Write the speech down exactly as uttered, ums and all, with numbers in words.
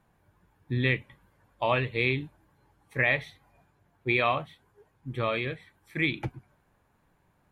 Lit. All hail, fresh, pious, joyous, free.